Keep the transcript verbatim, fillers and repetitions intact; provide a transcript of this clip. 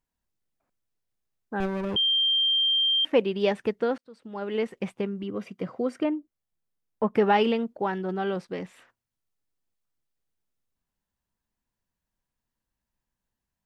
A ver, ¿preferirías que todos tus muebles estén vivos y te juzguen o que bailen cuando no los ves?